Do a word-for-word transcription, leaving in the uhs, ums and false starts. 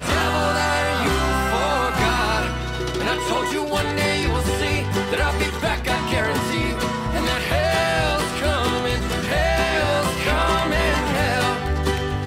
Devil that you forgot. And I told you one day you will see that I'll be back, I guarantee. And that hell's coming, hell's coming, hell.